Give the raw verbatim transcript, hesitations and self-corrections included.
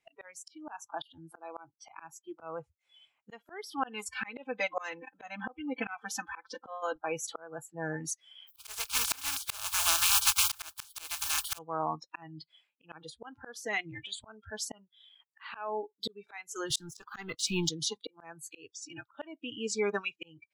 there's two last questions that I want to ask you both. The first one is kind of a big one, but I'm hoping we can offer some practical advice to our listeners, because it can sometimes feel overwhelming to think about the state of the natural world. And, you know, I'm just one person, you're just one person. How do we find solutions to climate change and shifting landscapes? You know, could it be easier than we think?